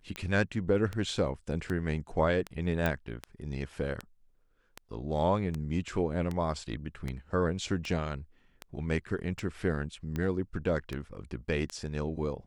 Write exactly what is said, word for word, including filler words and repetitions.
She cannot do better herself than to remain quiet and inactive in the affair. The long and mutual animosity between her and Sir John will make her interference merely productive of debates and ill will.